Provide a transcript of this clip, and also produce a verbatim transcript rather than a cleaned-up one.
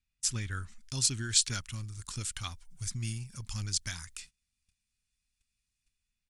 Later, Elzevir stepped onto the cliff top with me upon his back.